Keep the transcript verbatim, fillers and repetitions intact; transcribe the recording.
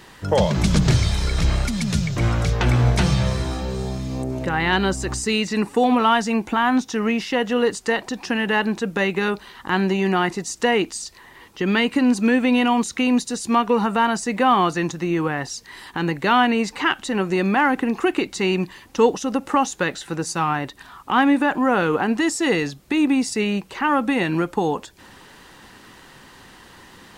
Guyana succeeds in formalising plans to reschedule its debt to Trinidad and Tobago and the United States. Jamaicans moving in on schemes to smuggle Havana cigars into the U S. And the Guyanese captain of the American cricket team talks of the prospects for the side. I'm Yvette Rowe and this is B B C Caribbean Report.